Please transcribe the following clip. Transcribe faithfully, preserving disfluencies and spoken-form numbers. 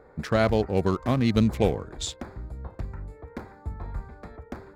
travel over uneven floors.